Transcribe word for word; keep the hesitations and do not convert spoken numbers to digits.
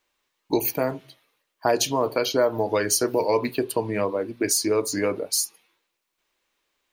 گفتند حجم آتش در مقایسه با آبی که تو میآوری بسیار زیاد است.